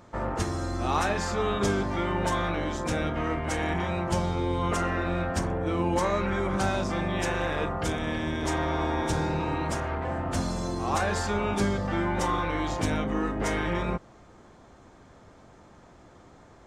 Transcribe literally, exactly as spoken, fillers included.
I salute the one who's never been born, the one who hasn't yet been. I salute the one who's never been.